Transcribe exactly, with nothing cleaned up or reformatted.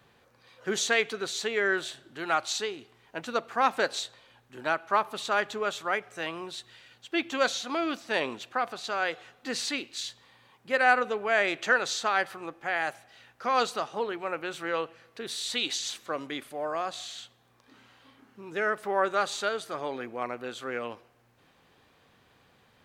who say to the seers, do not see, and to the prophets, do not prophesy to us right things. Speak to us smooth things, prophesy deceits. Get out of the way, turn aside from the path, cause the Holy One of Israel to cease from before us. Therefore, thus says the Holy One of Israel,